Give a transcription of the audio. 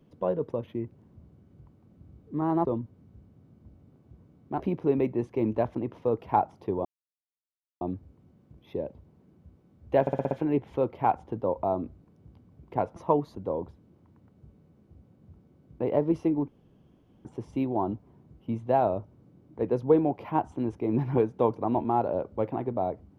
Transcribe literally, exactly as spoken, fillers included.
Spider plushie. Man, that's awesome. Man, people who made this game definitely prefer cats to, um, um shit. Definitely prefer cats to dog, um, cats holes to dogs. Like, every single to see one, he's there. Like, there's way more cats in this game than there is dogs, and I'm not mad at it. Why can't I go back?